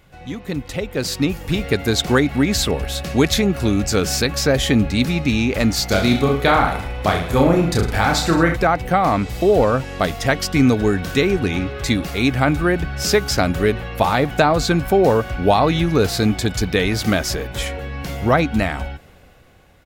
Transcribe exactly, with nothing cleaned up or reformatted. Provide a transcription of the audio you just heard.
You can take a sneak peek at this great resource, which includes a six-session D V D and study book guide, by going to pastor rick dot com or by texting the word daily to eight hundred, six hundred, five thousand four while you listen to today's message. Right now.